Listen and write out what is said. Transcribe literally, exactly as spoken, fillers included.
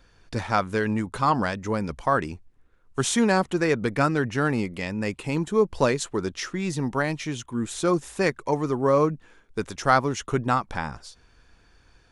to have their new comrade join the party, for soon after they had begun their journey again, they came to a place where the trees and branches grew so thick over the road that the travelers could not pass.